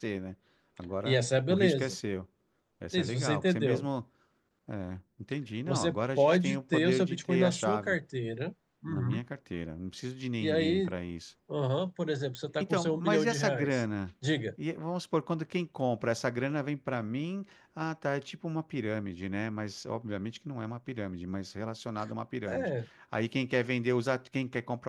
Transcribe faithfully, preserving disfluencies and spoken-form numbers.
ter, né? E Agora essa é a o risco é beleza. seu. Essa é Isso, você legal. Você entendeu? mesmo. É, entendi. Não, Você agora a gente tem pode o ter o poder seu de Bitcoin ter a na sua chave carteira. na minha Uhum. carteira. Não preciso de E ninguém aí, para isso. aham, por exemplo, você está com Então, seu um mas milhão e de essa reais. grana? Diga. E vamos supor, quando quem compra, essa grana vem para mim, ah, tá, é tipo uma pirâmide, né? Mas obviamente que não é uma pirâmide, mas relacionado a uma pirâmide. É, Aí quem quer vender os ativos, quem quer comprar